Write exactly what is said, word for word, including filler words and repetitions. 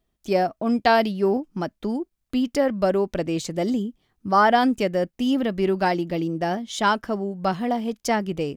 ತ್ಯ Ontario ಮತ್ತು Peterborough ಪ್ರದೇಶದಲ್ಲಿ ವಾರಾಂತ್ಯದ ತೀವ್ರ ಬಿರುಗಾಳಿಗಳಿಂದ ಶಾಖವು ಬಹಳ ಹೆಚ್ಚಾಗಿದೆ.